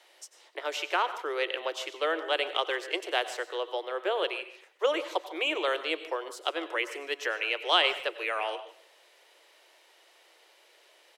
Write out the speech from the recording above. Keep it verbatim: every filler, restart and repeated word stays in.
And how she got through it and what she learned letting others into that circle of vulnerability really helped me learn the importance of embracing the journey of life that we are all